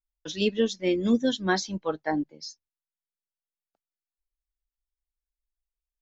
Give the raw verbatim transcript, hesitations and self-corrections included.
los libros de nudos más importantes.